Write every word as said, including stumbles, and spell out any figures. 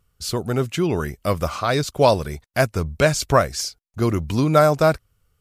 Assortment of jewelry of the highest quality at the best price. Go to Blue Nile dot com.